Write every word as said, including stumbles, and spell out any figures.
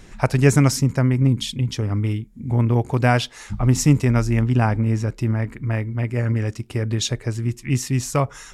Hát, hogy ezen a szinten még nincs, nincs olyan mély gondolkodás, ami szintén az ilyen világnézeti, meg, meg, meg elméleti kérdésekhez visz vissza,